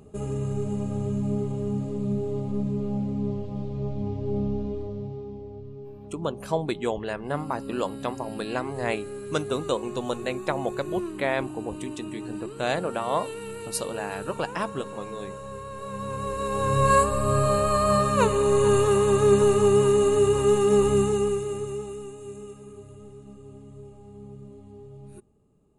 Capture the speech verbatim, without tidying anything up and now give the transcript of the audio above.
Chúng mình không bị dồn làm năm bài tự luận trong vòng mười lăm ngày. Mình tưởng tượng tụi mình đang trong một cái bootcamp của một chương trình truyền hình thực tế nào đó. Thật sự là rất là áp lực mọi người.